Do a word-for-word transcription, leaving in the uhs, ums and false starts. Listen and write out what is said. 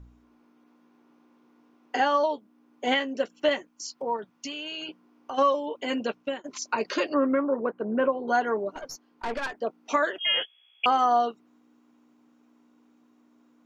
L and defense, or D, O, and defense. I couldn't remember what the middle letter was. I got Department of